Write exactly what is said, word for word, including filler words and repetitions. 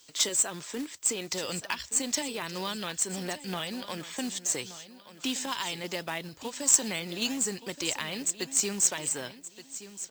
am fünfzehnten und achtzehnten Januar neunzehnhundertneunundfünfzig. Die Vereine der beiden professionellen Ligen sind mit D eins bzw.